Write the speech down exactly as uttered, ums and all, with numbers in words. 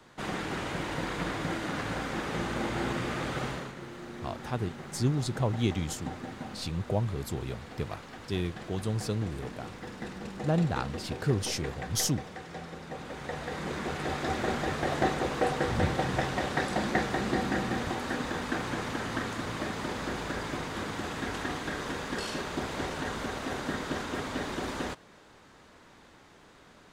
好，它的植物是靠叶绿素行光合作用，对吧？这个、国中生物有讲，咱人是靠血红素。